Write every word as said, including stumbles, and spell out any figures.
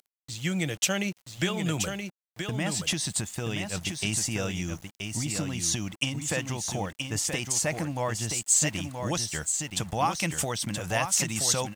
Union attorney Bill Union Newman. Attorney, Bill the Massachusetts Newman. affiliate the Massachusetts of the A C L U, of the A C L U recently sued in recently federal sued court in the state's second largest city, Worcester, city, to block Worcester, enforcement to of that city's so